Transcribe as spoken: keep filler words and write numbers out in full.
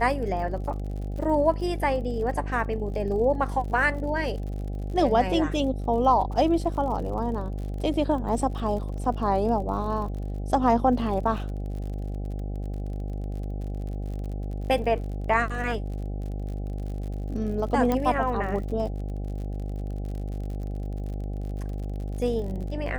ได้อยู่แล้วแล้วก็รู้ว่าพี่ใจดีว่าจะพาไปมูเตลูมาขอบ้านด้วยหรือว่าจริงๆเขาหล่อเอ้ยไม่ใช่เขาหล่อเลยว่านะจริงๆเขาอยากได้สะพายสะพายแบบว่าสะพายคนไทยปะเป็นไปได้อืมแล้วก็มีหน้าตาอาวุธด้วยจริงที่ไม่เอา